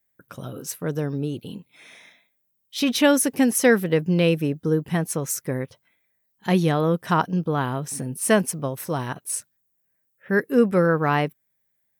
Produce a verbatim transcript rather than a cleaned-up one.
clothes for their meeting. She chose a conservative navy blue pencil skirt, a yellow cotton blouse, and sensible flats. Her Uber arrived